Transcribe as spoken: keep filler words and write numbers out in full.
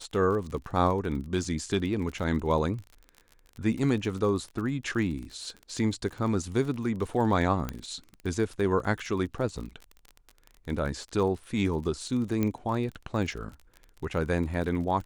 stir of the proud and busy city in which I am dwelling, the image of those three trees seems to come as vividly before my eyes as if they were actually present, and I still feel the soothing, quiet pleasure which I then had in watching